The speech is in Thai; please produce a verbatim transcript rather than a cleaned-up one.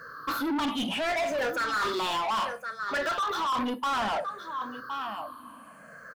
คือมันอีกห้านาทีเราจะรันแล้วอ่ะมันก็ต้องพร้อมหรือเปล่าต้องพร้อมหรือเปล่า